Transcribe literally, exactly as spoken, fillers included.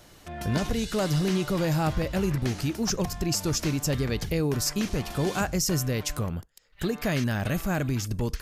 Napríklad hliníkové há pé Elitebooky už od tristoštyridsaťdeväť eur s í päť a es es déčkom. Klikaj na refurbished bodka